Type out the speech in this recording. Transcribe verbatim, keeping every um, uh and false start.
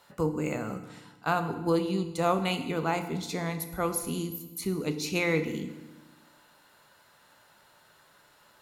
but will. Um, will you donate your life insurance proceeds to a charity?